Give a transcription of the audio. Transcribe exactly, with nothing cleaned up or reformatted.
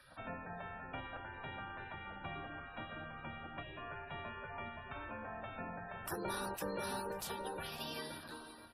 Come on, come on, turn the radio on.